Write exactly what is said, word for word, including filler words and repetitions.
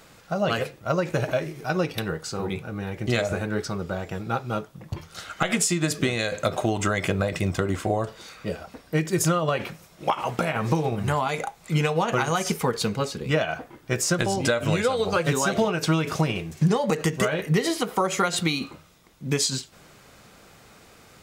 I like, like it. I like the I, I like Hendrick's, so fruity. I mean I can taste yeah. the Hendrick's on the back end. Not not. I could see this being a, a cool drink in nineteen thirty-four. Yeah, it's it's not like wow, bam, boom. No, I you know what? But I like it for its simplicity. Yeah, it's simple. It's definitely you don't simple. look like you it's like simple it. and it's really clean. No, but the, right? this is the first recipe. This is